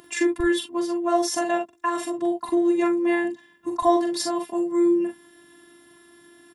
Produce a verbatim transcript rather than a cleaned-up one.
troopers was a well-set-up, affable, cool young man who called himself Orun.